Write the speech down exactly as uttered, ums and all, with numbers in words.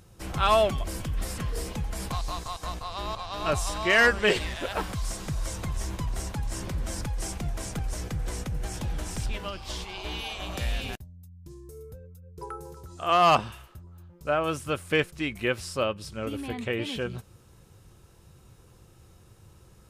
Oh my. That scared me. Ah, oh, that was the fifty gift subs notification.